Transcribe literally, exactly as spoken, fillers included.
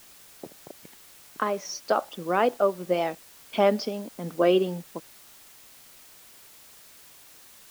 I stopped right over there, panting and waiting for